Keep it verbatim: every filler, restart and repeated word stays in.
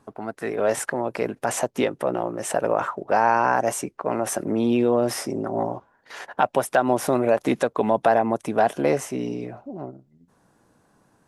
Como te digo, es como que el pasatiempo, ¿no? Me salgo a jugar así con los amigos y no apostamos un ratito como para motivarles y mm,